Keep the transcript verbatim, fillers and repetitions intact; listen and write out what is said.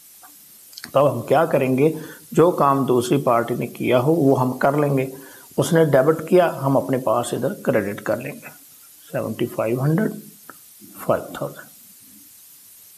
तब हम क्या करेंगे, जो काम दूसरी पार्टी ने किया हो वो हम कर लेंगे। उसने डेबिट किया, हम अपने पास इधर क्रेडिट कर लेंगे। Seventy five hundred five thousand